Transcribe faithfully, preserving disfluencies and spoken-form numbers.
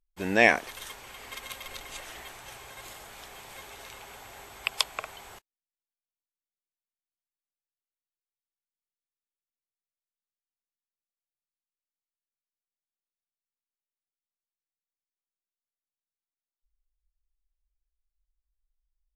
than that.